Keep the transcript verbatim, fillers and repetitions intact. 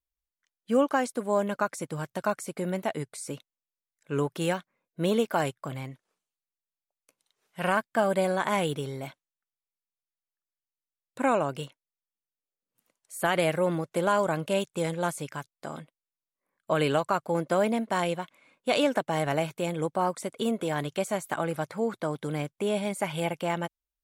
Julkaistu vuonna kaksituhattakaksikymmentäyksi. Lukija Mili Kaikkonen. Rakkaudella äidille. Prologi. Sade rummutti Lauran keittiön lasikattoon. Oli lokakuun toinen päivä ja iltapäivälehtien lupaukset intiaanikesästä olivat huuhtoutuneet tiehensä herkeämät